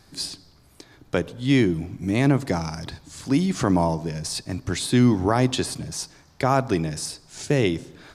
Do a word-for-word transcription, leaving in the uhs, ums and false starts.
But you, man of God, flee from all this and pursue righteousness, godliness, faith,